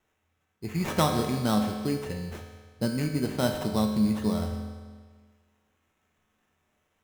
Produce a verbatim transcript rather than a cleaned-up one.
If you start your emails as greetings, let me be the first to welcome you to Earth.